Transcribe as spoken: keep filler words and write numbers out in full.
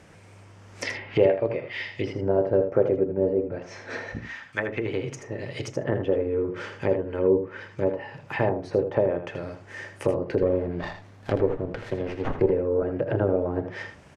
Yeah, okay, this is not a pretty good music, but maybe it's uh, it's to enjoy you, I don't know, but I am so tired uh, for today, and I just want to finish this video and another one